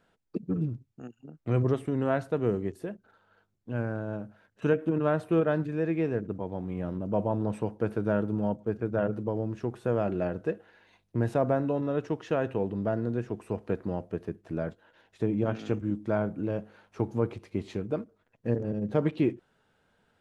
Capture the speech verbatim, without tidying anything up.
Hı hı. Ve burası üniversite bölgesi. Ee, Sürekli üniversite öğrencileri gelirdi babamın yanına. Babamla sohbet ederdi, muhabbet ederdi. Babamı çok severlerdi. Mesela ben de onlara çok şahit oldum. Benle de çok sohbet muhabbet ettiler. İşte Hı yaşça büyüklerle çok vakit geçirdim. Ee, tabii ki